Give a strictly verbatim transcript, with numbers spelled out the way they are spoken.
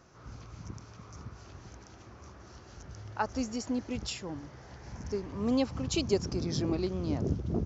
а ты здесь ни при чем. Ты мне включить детский режим или нет?